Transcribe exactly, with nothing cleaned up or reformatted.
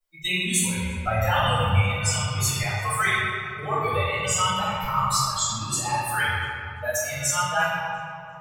You think Newswave by downloading the Amazon Music app for free, or go to amazon dot com slash news ad free. That's Amazon dot com.